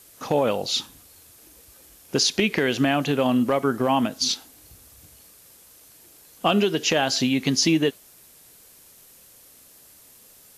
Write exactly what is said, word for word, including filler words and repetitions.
Coils. The speaker is mounted on rubber grommets. Under the chassis you can see that